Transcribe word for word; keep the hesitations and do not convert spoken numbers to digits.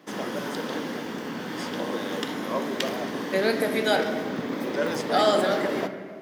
زمان كان في ضرب. اه زمان كان في